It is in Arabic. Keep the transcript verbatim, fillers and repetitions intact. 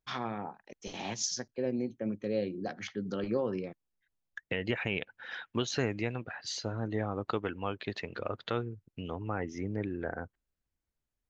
ه- تحسسك كده ان انت متراجع، لا مش للدرجه دي يعني. يعني دي حقيقة. بص، هي دي أنا بحسها ليها علاقة بالماركتينج أكتر، إن هم عايزين